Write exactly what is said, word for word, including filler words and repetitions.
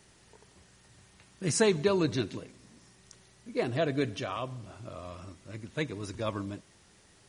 They saved diligently. Again, had a good job. Uh, I think it was a government